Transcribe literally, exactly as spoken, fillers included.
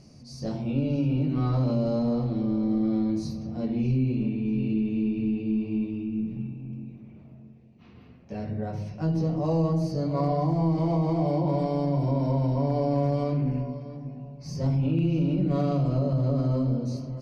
صحيح است علی در رفعت آسمان صحیح است